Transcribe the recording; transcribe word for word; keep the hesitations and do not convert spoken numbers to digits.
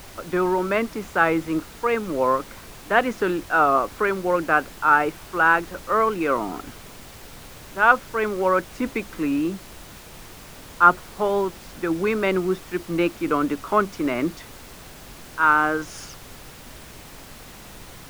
the romanticizing framework. That is a uh, framework that I flagged earlier on. That framework typically upholds the women who strip naked on the continent as